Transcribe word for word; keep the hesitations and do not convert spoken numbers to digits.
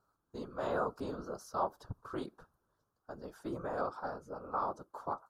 The male gives a soft creep, and the female has a loud quack.